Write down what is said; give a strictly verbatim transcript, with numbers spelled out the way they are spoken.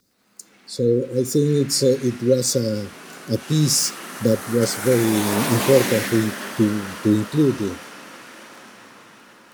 So I think it's uh, it was a, a piece that was very important to, to, to include.